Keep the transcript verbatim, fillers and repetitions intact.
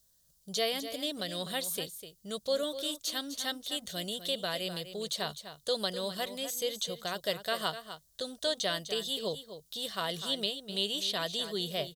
जयंत ने मनोहर से नुपुरों की छम छम की ध्वनि के बारे में पूछा, तो मनोहर ने सिर झुकाकर कहा, तुम तो जानते ही हो कि हाल ही में मेरी शादी हुई है।